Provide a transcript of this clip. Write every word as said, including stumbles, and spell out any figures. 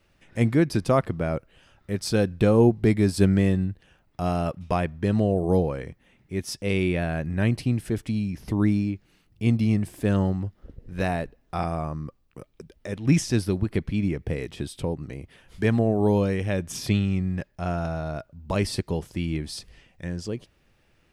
and good to talk about. It's a Do Bigazamin uh, by Bimal Roy. It's a uh, nineteen fifty-three Indian film that, um, at least as the Wikipedia page has told me, Bimal Roy had seen uh, Bicycle Thieves and is like,